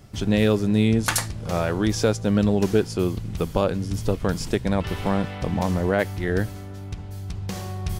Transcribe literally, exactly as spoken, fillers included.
bunch of nails in these. Uh, I recessed them in a little bit so the buttons and stuff aren't sticking out the front. I'm on my rack gear.